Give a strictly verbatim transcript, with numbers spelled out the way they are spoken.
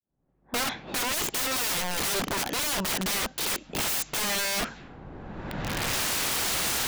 Huh? He was in my partner, but the kid is still